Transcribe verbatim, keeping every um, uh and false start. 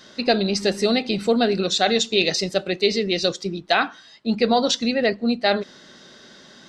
Pubblica amministrazione che in forma di glossario spiega, senza pretese di esaustività, in che modo scrivere alcuni termini